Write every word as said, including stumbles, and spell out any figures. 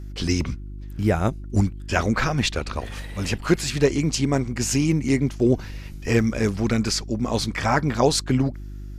kleben. Ja. Und darum kam ich da drauf. Weil ich habe kürzlich wieder irgendjemanden gesehen, irgendwo, ähm, äh, wo dann das oben aus dem Kragen rausgelugt